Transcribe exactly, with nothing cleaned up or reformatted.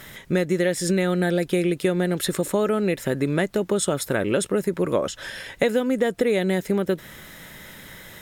Με αντιδράσεις νέων αλλά και ηλικιωμένων ψηφοφόρων ήρθε αντιμέτωπος ο Αυστραλός Πρωθυπουργός. εβδομήντα τρία νέα θύματα